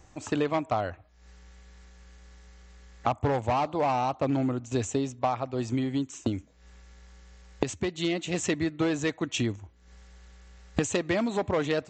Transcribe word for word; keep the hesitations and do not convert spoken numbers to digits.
se levantar. Aprovado a ata número dezesseis barra dois mil e vinte e cinco. Expediente recebido do Executivo. Recebemos o projeto